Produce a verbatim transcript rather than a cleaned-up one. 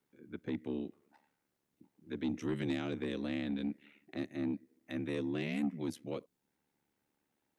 the people, they've been driven out of their land, and, and, and their land was what